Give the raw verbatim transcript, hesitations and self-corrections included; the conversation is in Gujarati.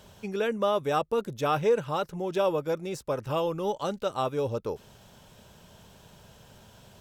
ઇંગ્લેન્ડમાં વ્યાપક જાહેર હાથમોજા વગરની સ્પર્ધાઓનો અંત આવ્યો હતો.